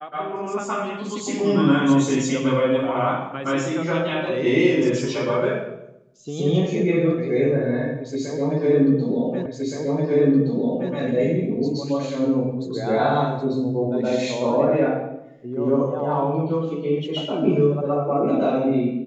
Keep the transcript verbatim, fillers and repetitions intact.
para o lançamento do segundo, né? Não sei se ainda vai demorar, mas ele já tem até trailer, você chegou a ver? Sim, eu cheguei a ver o trailer, né? Isso aqui é um trailer muito longo, isso aqui é um trailer muito longo, né? dez minutos mostrando os gráficos, um pouco da história. E eu, é algo que eu fiquei disponível pela qualidade